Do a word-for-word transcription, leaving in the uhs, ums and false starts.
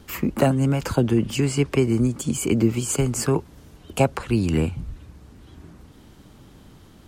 fut un des maîtres de Giuseppe de Nittis et de Vincenzo Caprile.